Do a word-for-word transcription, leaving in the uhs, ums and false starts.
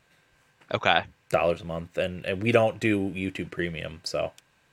Okay. Dollars a month, and, and we don't do YouTube Premium, so